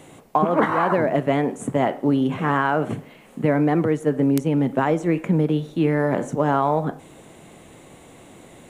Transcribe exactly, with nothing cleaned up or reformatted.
all of the other events that we have. There are members of the Museum Advisory Committee here as well.